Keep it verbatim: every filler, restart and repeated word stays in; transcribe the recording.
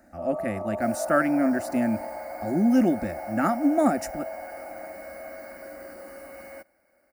Okay, like I'm starting to understand a little bit. Not much, but